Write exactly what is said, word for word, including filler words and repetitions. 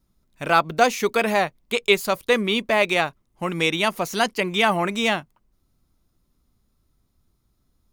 ਰੱਬ ਦਾ ਸ਼ੁਕਰ ਹੈ ਕਿ ਇਸ ਹਫ਼ਤੇ ਮੀਂਹ ਪੈ ਗਿਆ। ਹੁਣ ਮੇਰੀਆਂ ਫ਼ਸਲਾਂ ਚੰਗੀਆਂ ਹੋਣਗੀਆਂ।